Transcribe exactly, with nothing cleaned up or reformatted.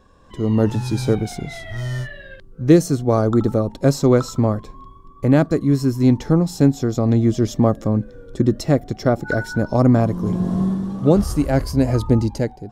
to emergency services. This is why we developed S O S Smart, an app that uses the internal sensors on the user's smartphone to detect a traffic accident automatically. Once the accident has been detected,